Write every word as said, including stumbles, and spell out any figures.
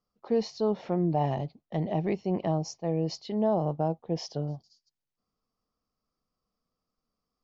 Crystal from Bad, and everything else there is to know about Crystal.